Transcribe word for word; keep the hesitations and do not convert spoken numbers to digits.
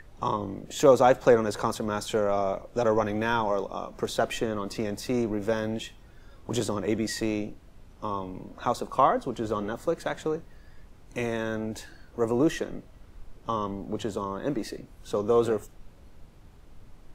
um, shows I've played on as Concertmaster uh, that are running now are uh, Perception on T N T, Revenge, which is on A B C, um, House of Cards, which is on Netflix actually, and Revolution, um, which is on N B C. So those are